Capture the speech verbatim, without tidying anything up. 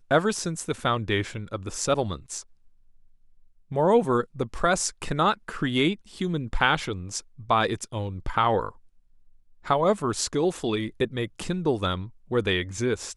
ever since the foundation of the settlements. Moreover, the press cannot create human passions by its own power. However skillfully it may kindle them where they exist.